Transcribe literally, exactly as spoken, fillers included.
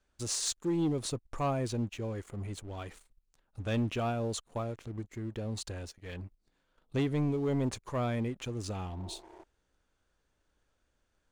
a scream of surprise and joy from his wife, and then Giles quietly withdrew downstairs again, leaving the women to cry in each other's arms.